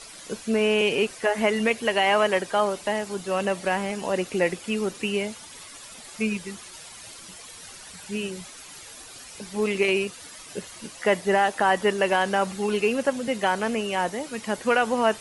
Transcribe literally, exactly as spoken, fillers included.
उसमें एक हेलमेट लगाया हुआ लड़का होता है, वो जॉन अब्राहम, और एक लड़की होती है। जी जी। भूल गई। उस- कजरा काजल लगाना भूल गई, मतलब मुझे गाना नहीं याद है, बट हाँ थोड़ा बहुत